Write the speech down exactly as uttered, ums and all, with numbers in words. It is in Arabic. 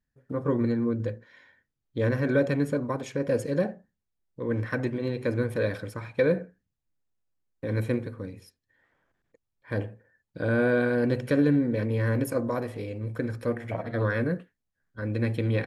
نخرج من المود ده. يعني احنا دلوقتي هنسأل بعض شوية أسئلة ونحدد مين اللي كسبان في الآخر، صح كده؟ يعني أنا فهمت كويس. حلو. آه نتكلم يعني هنسأل بعض في ايه؟ ممكن نختار حاجة معينة. عندنا كيمياء.